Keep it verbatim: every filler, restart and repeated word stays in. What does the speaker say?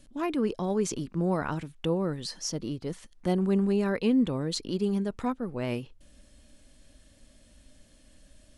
"Why do we always eat more out of doors," said Edith, "than when we are indoors eating in the proper way?"